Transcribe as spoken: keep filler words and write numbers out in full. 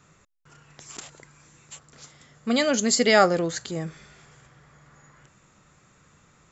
мне нужны сериалы русские